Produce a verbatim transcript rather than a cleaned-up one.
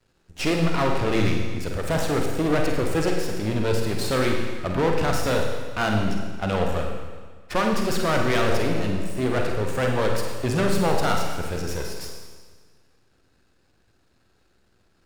Jim Al-Khalili. He's a professor of theoretical physics at the University of Surrey, a broadcaster and an author. Trying to describe reality in theoretical frameworks is no small task for physicists.